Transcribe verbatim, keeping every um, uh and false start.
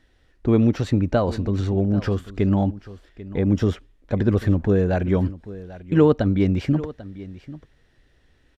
tuve muchos invitados, entonces hubo muchos que no, eh, muchos capítulos que no pude dar yo. Y luego también dije, no,